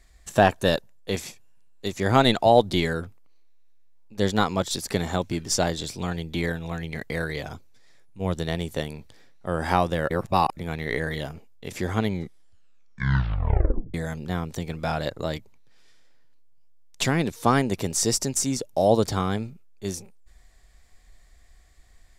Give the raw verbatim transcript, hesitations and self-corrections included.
the fact that if if you're hunting all deer, there's not much that's going to help you besides just learning deer and learning your area more than anything, or how they're spotting on your area. If you're hunting deer, I'm, now I'm thinking about it, like trying to find the consistencies all the time is